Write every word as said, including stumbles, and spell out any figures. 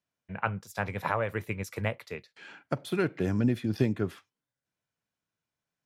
an understanding of how everything is connected. Absolutely. I mean, if you think of